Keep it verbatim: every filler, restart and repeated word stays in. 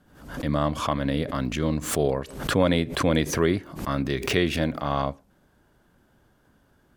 Imam Khamenei on June fourth, twenty twenty-three, on the occasion of